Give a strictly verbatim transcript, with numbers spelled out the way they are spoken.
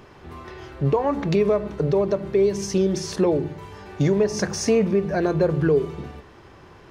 Don't give up though the pace seems slow. You may succeed with another blow.